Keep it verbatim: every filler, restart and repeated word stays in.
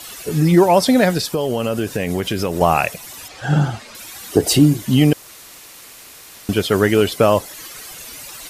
You're also going to have to spell one other thing, which is a lie. The T. You know, just a regular spell.